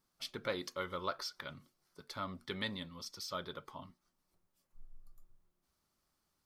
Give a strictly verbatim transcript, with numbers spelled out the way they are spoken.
much debate over lexicon, the term dominion was decided upon.